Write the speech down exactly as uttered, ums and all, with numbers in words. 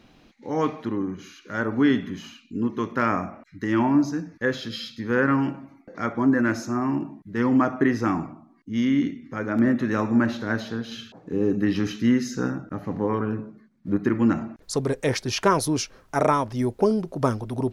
Outros arguidos, no total de onze, estes tiveram a condenação de uma prisão e pagamento de algumas taxas de justiça a favor do tribunal. Sobre estes casos, a Rádio Cuando Cubango do Grupo